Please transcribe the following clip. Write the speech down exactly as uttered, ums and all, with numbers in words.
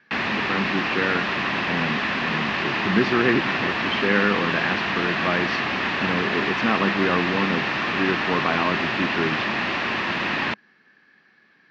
The friends who share and and to commiserate or to share or to ask for advice. You know, it it's not like we are one of three or four biology teachers